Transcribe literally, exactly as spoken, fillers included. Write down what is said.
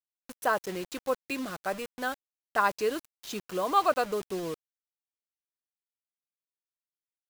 चांचणेची पट्टी म्हाका दितना ताचेरूच शिंकलो मगो तो दोतोर.